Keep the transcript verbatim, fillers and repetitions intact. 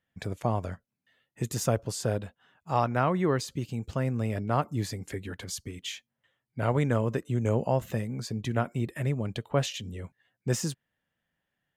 to the Father. His disciples said, "Ah, now you are speaking plainly and not using figurative speech. Now we know that you know all things and do not need anyone to question you. This is